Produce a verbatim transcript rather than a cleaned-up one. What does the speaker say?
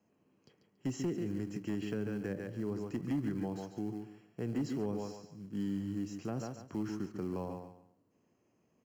He said in mitigation that he was deeply remorseful and this was be his last push with the law.